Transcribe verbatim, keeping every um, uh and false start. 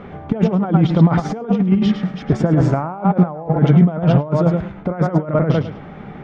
que a jornalista Marcela Diniz, especializada na obra de Guimarães Rosa, traz agora para a gente.